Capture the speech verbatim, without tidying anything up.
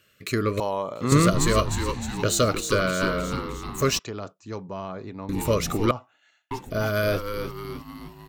kul att vara mm. så, så, så, jag, så jag, jag sökte eh, först till att jobba inom förskola. Eh,